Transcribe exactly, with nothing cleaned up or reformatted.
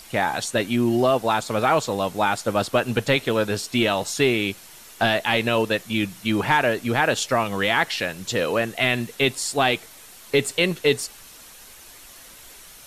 podcast that you love Last of Us. I also love Last of Us, but in particular this D L C, uh, I know that you you had a you had a strong reaction to, and and it's like it's in it's